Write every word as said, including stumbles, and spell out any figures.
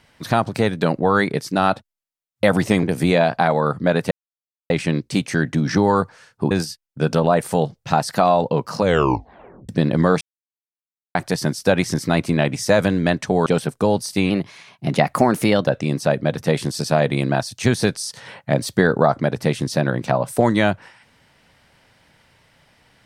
It's complicated. Don't worry. It's not everything via our meditation teacher du jour, who is the delightful Pascal Auclair. He's been immersed in practice and study since nineteen ninety-seven, mentor Joseph Goldstein and Jack Kornfield at the Insight Meditation Society in Massachusetts and Spirit Rock Meditation Center in California.